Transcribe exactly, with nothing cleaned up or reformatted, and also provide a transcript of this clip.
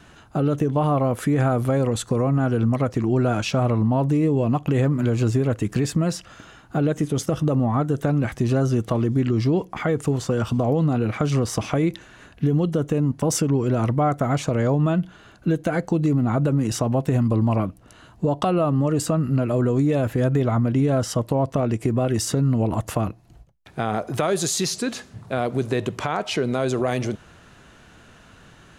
التي ظهر فيها فيروس كورونا للمرة الأولى الشهر الماضي، ونقلهم إلى جزيرة كريسمس التي تستخدم عادة لاحتجاز طالبي اللجوء، حيث سيخضعون للحجر الصحي لمدة تصل إلى أربعة عشر يوما للتأكد من عدم إصابتهم بالمرض. وقال موريسون أن الأولوية في هذه العملية ستعطى لكبار السن والأطفال. Uh, those assisted uh, with their departure and those arrangements